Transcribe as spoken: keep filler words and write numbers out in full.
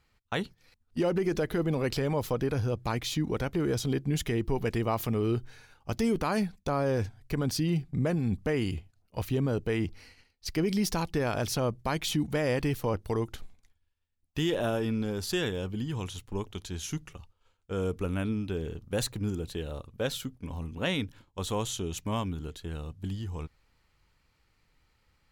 Hej. I øjeblikket, der kører vi nogle reklamer for det, der hedder Bike syv, og der blev jeg sådan lidt nysgerrig på, hvad det var for noget. Og det er jo dig, der er, kan man sige, manden bag og firmaet bag. Skal vi ikke lige starte der? Altså Bike syv, hvad er det for et produkt? Det er en serie af vedligeholdelsesprodukter til cykler. Øh, blandt andet øh, vaskemidler til at vaske cyklen og holde den ren, og så også øh, smøremidler til at vedligeholde.